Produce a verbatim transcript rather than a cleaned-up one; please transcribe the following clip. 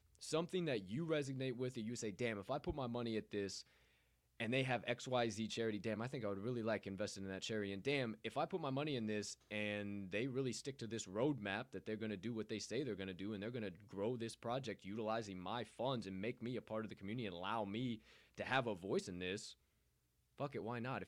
Something that you resonate with, that you say, damn, if I put my money at this and they have X Y Z charity, damn, I think I would really like investing in that charity. And damn, if I put my money in this and they really stick to this roadmap that they're going to do what they say they're going to do, and they're going to grow this project utilizing my funds and make me a part of the community and allow me to have a voice in this, fuck it, why not? If